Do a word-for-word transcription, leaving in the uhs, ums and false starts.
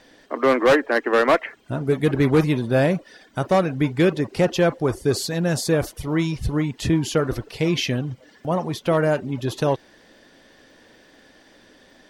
I'm doing great. Thank you very much. I'm good, good to be with you today. I thought it'd be good to catch up with this N S F three thirty-two certification. Why don't we start out and you just tell us